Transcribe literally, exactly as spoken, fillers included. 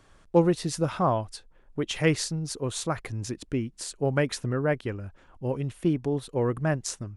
Or it is the heart, which hastens or slackens its beats, or makes them irregular, or enfeebles or augments them.